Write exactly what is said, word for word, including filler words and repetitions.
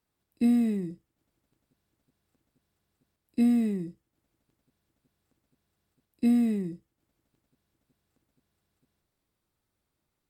ü ü ü